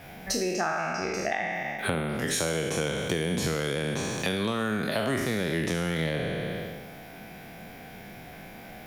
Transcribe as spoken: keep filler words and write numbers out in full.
to be talking to you today. I'm excited to get into it and, and learn everything that you're doing at